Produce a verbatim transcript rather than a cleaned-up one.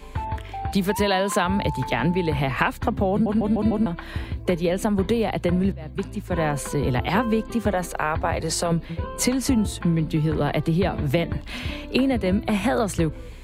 De fortæller alle sammen, at de gerne ville have haft rapporten, da de alle sammen vurderer, at den ville være vigtig for deres, eller er vigtig for deres arbejde som tilsynsmyndigheder af det her vand. En af dem er Haderslev